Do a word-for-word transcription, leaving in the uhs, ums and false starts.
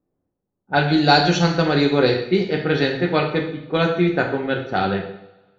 Al villaggio Santa Maria Goretti è presente qualche piccola attività commerciale.